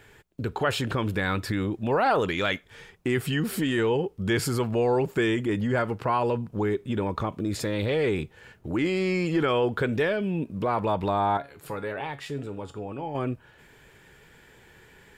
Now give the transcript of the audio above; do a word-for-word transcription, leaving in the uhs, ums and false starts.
The question comes down to morality. Like, if you feel this is a moral thing and you have a problem with, you know, a company saying, hey, we, you know, condemn blah, blah, blah for their actions and what's going on.